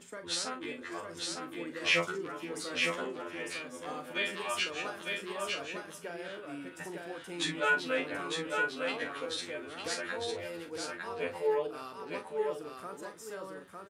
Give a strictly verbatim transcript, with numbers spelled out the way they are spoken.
Track nine, we have a C forty dash two, a full-size scope. Uh, for those who didn't see the last video, I picked this guy up at the twenty fourteen Two lads laid down, two lads laid down close together for seconds together. Their quarrel, their quarrels, there were contact sales, there were contact